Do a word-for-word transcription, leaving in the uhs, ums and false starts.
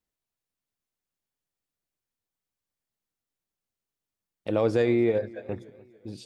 اللي هو زي